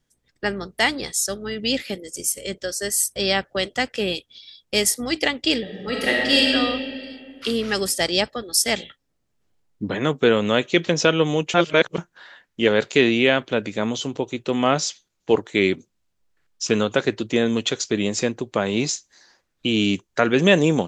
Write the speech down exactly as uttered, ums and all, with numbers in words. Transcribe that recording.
Las montañas son muy vírgenes, dice. Entonces ella cuenta que es muy tranquilo, muy tranquilo y me gustaría conocerlo. Bueno, pero no hay que pensarlo mucho al respecto y a ver qué día platicamos un poquito más porque se nota que tú tienes mucha experiencia en tu país y tal vez me animo.